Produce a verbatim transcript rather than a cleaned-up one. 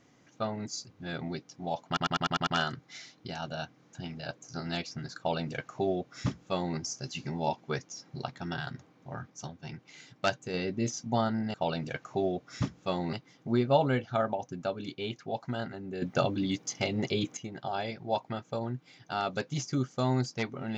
phones uh, with Walkman. Yeah, the thing that Sony Ericsson is calling their cool phones that you can walk with like a man or something. But uh, this one calling their cool phone. We've already heard about the W eight Walkman and the W ten eighteen i Walkman phone, uh, but these two phones, they were only